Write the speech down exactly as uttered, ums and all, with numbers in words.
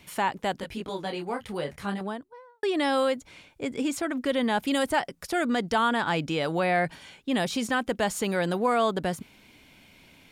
fact that the people that he worked with kind of went, well, you know, it, it, he's sort of good enough. You know, it's that sort of Madonna idea where, you know, she's not the best singer in the world, the best.